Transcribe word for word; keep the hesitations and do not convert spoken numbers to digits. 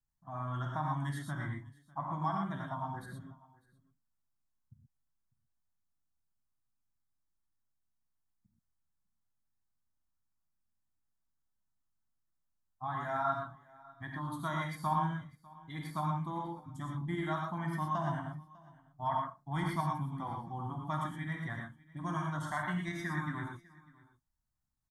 अ, लता मंगेशकर है। आपको मालूम है लता मंगेशकर? हाँ यार, मैं तो उसका एक सॉन्ग एक सॉन्ग तो जब भी रात को मैं सोता हूँ ना, और वही सॉन्ग सुनता हूँ, वो लुक्का छुपी नहीं क्या, देखो ना, मतलब स्टार्टिंग कैसे होती है।